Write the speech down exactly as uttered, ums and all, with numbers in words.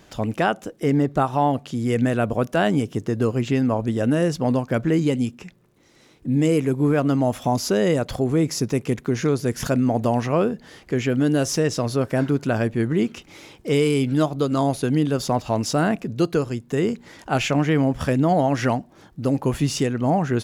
trente-quatre. Et mes parents, qui aimaient la Bretagne et qui étaient d'origine morbihanaise, m'ont donc appelé Yannick. Mais le gouvernement français a trouvé que c'était quelque chose d'extrêmement dangereux, que je menaçais sans aucun doute la République. Et une ordonnance de mille neuf cent trente-cinq d'autorité a changé mon prénom en Jean. Donc officiellement, je